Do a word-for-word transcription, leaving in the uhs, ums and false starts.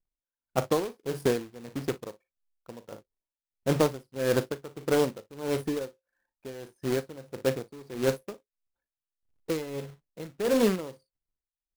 a todos es el beneficio propio, como tal. Entonces, eh, respecto a tu pregunta, tú me decías que si es una estrategia sucia y esto, eh, en términos